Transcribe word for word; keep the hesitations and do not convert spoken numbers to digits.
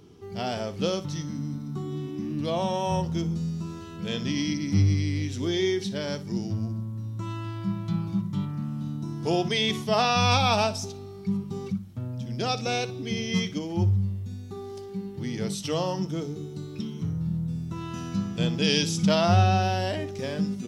I have loved you longer than these waves have rolled. Hold me fast, do not let me go. We are stronger than this tide can flow.